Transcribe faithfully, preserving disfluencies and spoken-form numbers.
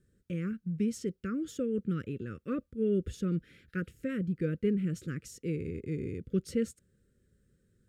er visse dagsordner eller opråb, som retfærdiggør den her slags øh, øh, protest.